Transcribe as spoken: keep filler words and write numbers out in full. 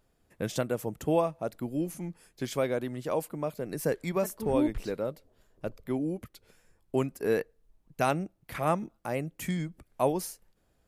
Dann stand er vom Tor, hat gerufen, Til Schweiger hat ihm nicht aufgemacht, dann ist er übers Tor geklettert, hat gehupt und äh, dann kam ein Typ aus